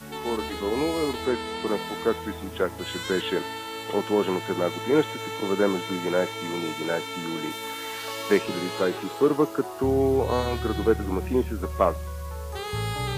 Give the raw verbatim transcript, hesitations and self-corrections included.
поради вълнова. Европейското първенство, както и се очакваше, беше отложено с една година. Ще се проведе между единайсети юни и единайсети юли две хиляди двайсет и първа, като а, градовете домакини се запазват.